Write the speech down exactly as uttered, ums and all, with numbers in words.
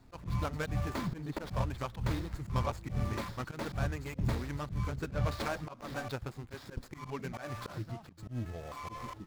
Doch nicht langweilig ist, finde ich erstaunlich, mach doch wenigstens mal was gegen mich. Man könnte meinen, gegen so jemanden könnte der was schreiben, aber nein, Jefferson fällt selbst gegen wohl den Wein nicht ein.